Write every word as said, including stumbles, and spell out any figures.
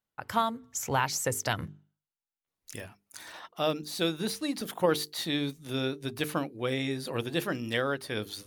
dot com slash system. Yeah. Um, so this leads, of course, to the the different ways or the different narratives